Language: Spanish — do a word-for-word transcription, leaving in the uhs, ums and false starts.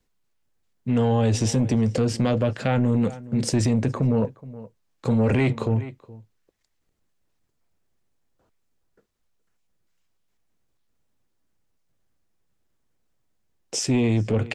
No, ese sentimiento es más bacano, no- se siente como, como rico. Sí,